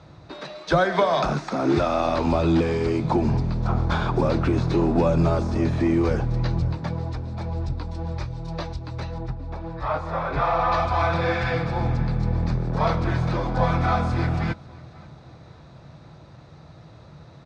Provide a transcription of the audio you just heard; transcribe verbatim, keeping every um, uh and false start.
Jaiva. Assalamu alaikum. Wa Kristo wana sifiwe. Assalamu alaikum. Wa Kristo wana sifiwe.